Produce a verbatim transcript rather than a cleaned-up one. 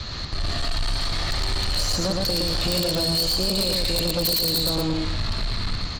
Сваты, первая серия, первый сезон.